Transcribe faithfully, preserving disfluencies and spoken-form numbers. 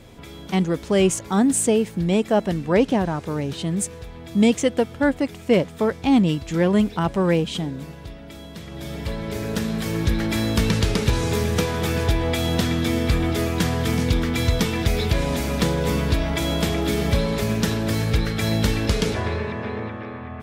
and replace unsafe makeup and breakout operations makes it the perfect fit for any drilling operation.